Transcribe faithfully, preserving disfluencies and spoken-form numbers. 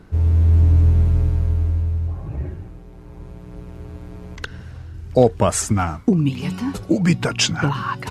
Opasna, umileta, ubitačna, blaga,